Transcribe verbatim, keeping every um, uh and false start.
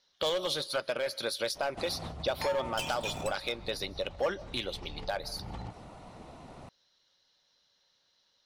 Todos los extraterrestres restantes ya fueron matados por agentes de Interpol y los militares.